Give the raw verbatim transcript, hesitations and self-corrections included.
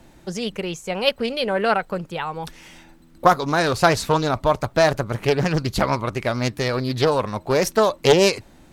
Così, Christian, e quindi noi lo raccontiamo. Qua ormai lo sai, sfondi una porta aperta perché noi lo diciamo praticamente ogni giorno, questo e